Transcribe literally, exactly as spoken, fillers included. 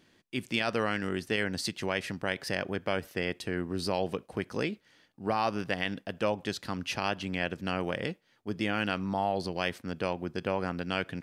if the other owner is there and a situation breaks out, we're both there to resolve it quickly, rather than a dog just come charging out of nowhere with the owner miles away from the dog, with the dog under no control.